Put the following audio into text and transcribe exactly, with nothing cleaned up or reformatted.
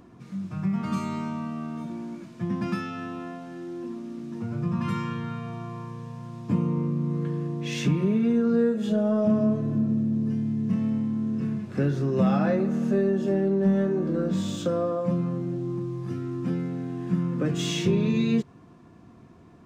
She lives on, 'cause life is an endless song, but she's